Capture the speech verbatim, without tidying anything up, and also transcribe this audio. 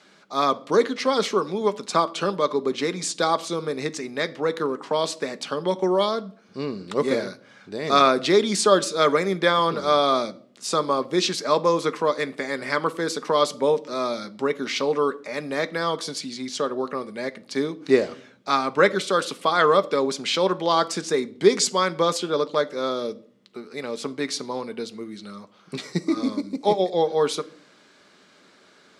Uh, Breakker tries for a move off the top turnbuckle, but J D stops him and hits a neck breaker across that turnbuckle rod. Mm, okay. Yeah. Damn. Uh, J D starts uh, raining down uh, some uh, vicious elbows across and, and hammer fists across both uh, Breakker's shoulder and neck now, since he's, he started working on the neck too. Yeah. Uh, Breakker starts to fire up though with some shoulder blocks. Hits a big spine buster that looked like uh, you know some big Samoan that does movies now, um, or, or, or, or some.